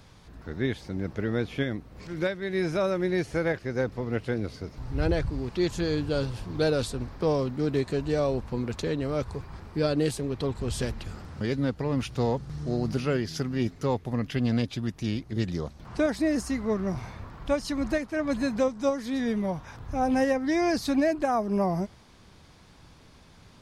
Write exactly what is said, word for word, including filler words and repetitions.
Ništa ne primećujem. Ne bi ni znao da mi niste rekli da je pomračenje sad. Na nekog utiče, da gledao sam to ljudi kad ja ovo pomračenje ovako, ja nisam ga toliko osjetio. Jedno je problem što u državi Srbiji to pomračenje neće biti vidljivo. To još nije sigurno. To ćemo tek trebati da doživimo. A najavljivali su nedavno.